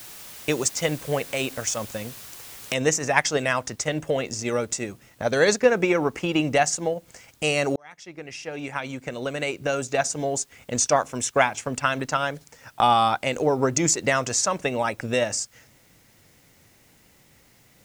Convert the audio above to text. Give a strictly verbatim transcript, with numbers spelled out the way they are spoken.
it was ten point eight or something. And this is actually now to ten point zero two. Now there is going to be a repeating decimal, and we're actually going to show you how you can eliminate those decimals and start from scratch from time to time, uh, and or reduce it down to something like this.